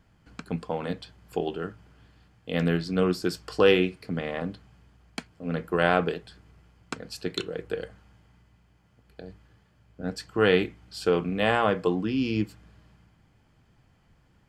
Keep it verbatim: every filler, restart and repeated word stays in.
component folder, and there's, notice this play command. I'm going to grab it and stick it right there. Okay, that's great. So now I believe